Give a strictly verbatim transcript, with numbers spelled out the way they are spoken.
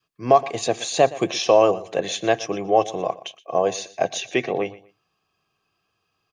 Muck is a sap-rich soil that is naturally waterlogged or is artificially.